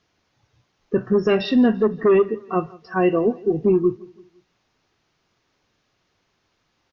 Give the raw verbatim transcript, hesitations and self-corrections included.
The possession of the good of title will be